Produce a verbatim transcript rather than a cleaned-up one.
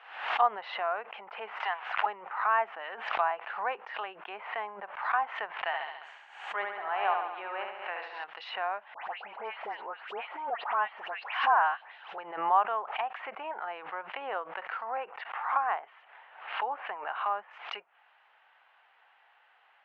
On the show, contestants win prizes by correctly guessing the price of things. Recently, on the U S version of the show, a contestant was guessing the price of a car when the model accidentally revealed the correct price, forcing the host to